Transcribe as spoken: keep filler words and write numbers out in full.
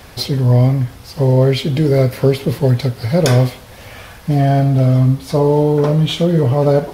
wrong, so I should do that first before I took the head off. And um, so let me show you how that